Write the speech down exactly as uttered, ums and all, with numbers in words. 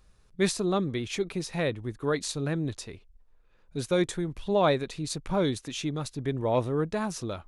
Mister Lumby shook his head with great solemnity, as though to imply that he supposed that she must have been rather a dazzler.